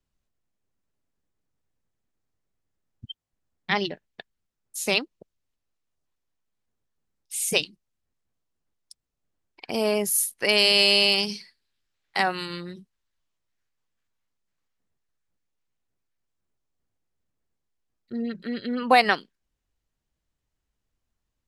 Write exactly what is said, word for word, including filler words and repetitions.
Aló. Sí, sí. Este, em, mm, mm, mm, bueno,